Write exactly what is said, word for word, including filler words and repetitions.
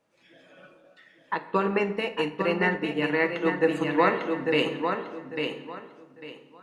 Actualmente entrena al Villarreal Club de Fútbol B